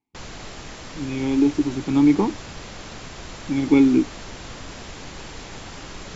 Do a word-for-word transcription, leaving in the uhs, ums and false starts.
nivel este socioeconómico en el cual